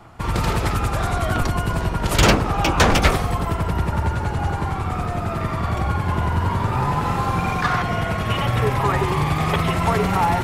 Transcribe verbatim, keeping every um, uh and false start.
Units reporting at two forty-five.